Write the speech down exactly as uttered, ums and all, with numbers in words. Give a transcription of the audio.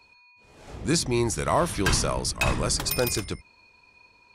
This means that our fuel cells are less expensive to